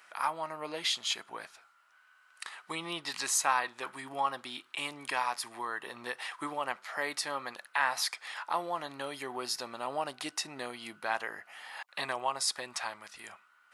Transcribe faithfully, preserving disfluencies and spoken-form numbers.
I want a relationship with. We need to decide that we want to be in God's Word and that we want to pray to Him and ask, I want to know your wisdom and I want to get to know you better and I want to spend time with you.